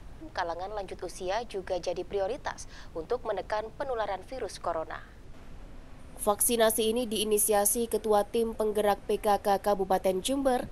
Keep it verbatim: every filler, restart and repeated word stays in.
kalangan lanjut usia juga jadi prioritas untuk menekan penularan virus corona. Vaksinasi ini diinisiasi Ketua Tim Penggerak P K K Kabupaten Jember,